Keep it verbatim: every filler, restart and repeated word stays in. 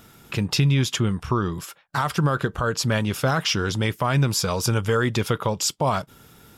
continues to improve, aftermarket parts manufacturers may find themselves in a very difficult spot.